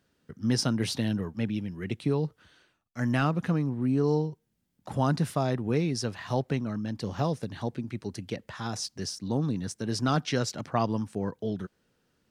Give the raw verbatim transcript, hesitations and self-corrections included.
misunderstand or maybe even ridicule are now becoming real quantified ways of helping our mental health and helping people to get past this loneliness that is not just a problem for older